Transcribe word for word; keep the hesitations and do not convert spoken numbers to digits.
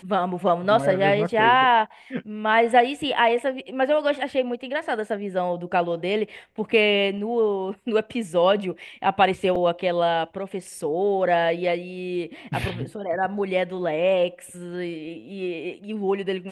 Vamos, vamos. Não é Nossa, a já, mesma coisa. já. Mas aí sim, aí essa, vi- mas eu gost- achei muito engraçada essa visão do calor dele, porque no, no episódio apareceu aquela professora, e aí a professora era a mulher do Lex, e, e, e o olho dele